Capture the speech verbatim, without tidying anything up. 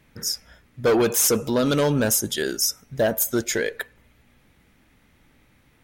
But with subliminal messages, that's the trick.